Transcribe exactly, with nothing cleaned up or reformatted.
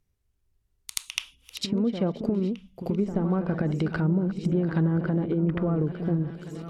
Kimu kya kkumi kubisaamu akakadde kamu byenkanankana emitwalo kkumi.